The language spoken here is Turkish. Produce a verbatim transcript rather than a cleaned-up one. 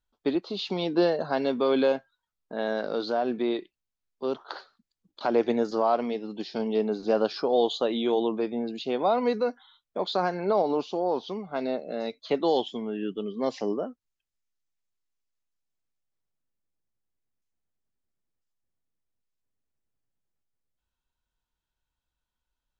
British miydi? Hani böyle e, özel bir ırk talebiniz var mıydı, düşünceniz ya da şu olsa iyi olur dediğiniz bir şey var mıydı? Yoksa hani ne olursa olsun hani e, kedi olsun mu diyordunuz, nasıldı?